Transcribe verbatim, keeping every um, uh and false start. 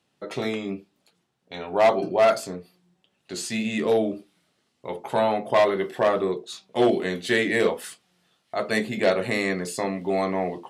Clean and Robert Watson, the C E O of Crown Quality Products. Oh, and J F. I think he got a hand in something going on with